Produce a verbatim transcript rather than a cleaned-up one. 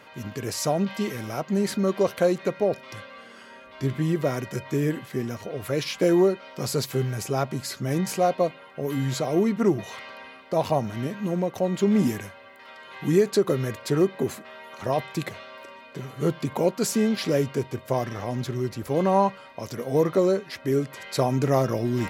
interessante Erlebnismöglichkeiten geboten. Dabei werdet ihr vielleicht auch feststellen, dass es für ein lebendiges Gemeinsleben auch uns alle braucht. Da kann man nicht nur konsumieren. Und jetzt gehen wir zurück auf Krattigen. Der heutige Gottesdienst leitet der Pfarrer Hans-Rudi von an, an der Orgel spielt Sandra Rolli.